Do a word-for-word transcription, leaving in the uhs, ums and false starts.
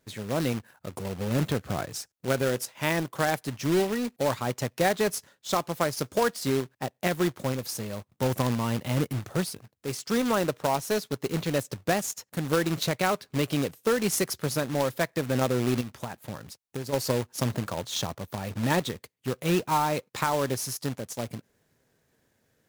because you're running a global enterprise. Whether it's handcrafted jewelry or high-tech gadgets, Shopify supports you at every point of sale, both online and in person. They streamline the process with the internet's best converting checkout, making it thirty-six percent more effective than other leading platforms. There's also something called Shopify Magic, your A I-powered assistant that's like an